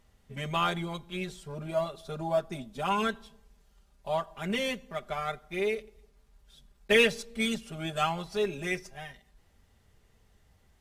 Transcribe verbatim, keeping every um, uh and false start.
बीमारियों की शुरुआती जांच और अनेक प्रकार के टेस्ट की सुविधाओं से लैस हैं।